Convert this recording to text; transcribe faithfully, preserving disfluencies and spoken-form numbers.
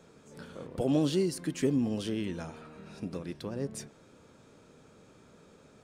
Pour manger, est-ce que tu aimes manger là, dans les toilettes?